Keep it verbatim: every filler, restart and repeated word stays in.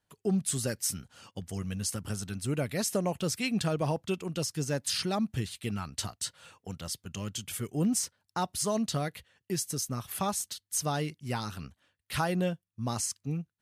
umzusetzen, obwohl Ministerpräsident Söder gestern noch das Gegenteil behauptet und das Gesetz schlampig genannt hat. Und das bedeutet für uns, ab Sonntag ist es nach fast zwei Jahren keine Masken